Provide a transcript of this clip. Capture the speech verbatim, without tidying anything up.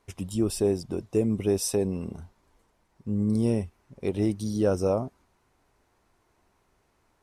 Du diocèse de Debrecen-Nyíregyháza.